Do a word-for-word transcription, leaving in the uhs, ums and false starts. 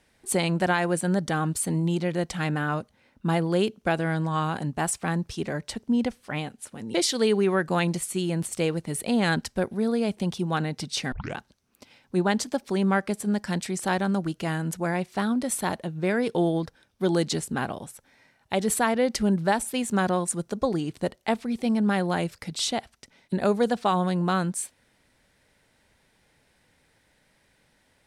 saying that I was in the dumps and needed a timeout, my late brother-in-law and best friend Peter took me to France when initially we were going to see and stay with his aunt, but really I think he wanted to cheer me up. We went to the flea markets in the countryside on the weekends where I found a set of very old religious medals. I decided to invest these medals with the belief that everything in my life could shift, and over the following months,